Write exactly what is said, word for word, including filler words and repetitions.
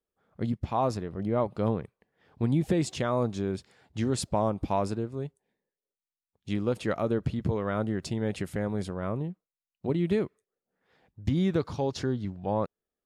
Are you positive? Are you outgoing? When you face challenges, do you respond positively? Do you lift your other people around you, your teammates, your families around you? What do you do? Be the culture you want